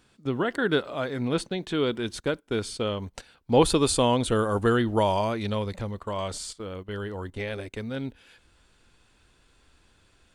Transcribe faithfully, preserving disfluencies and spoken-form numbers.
The record, uh, in listening to it, it's got this, um, most of the songs are, are very raw, you know, they come across uh, very organic. And then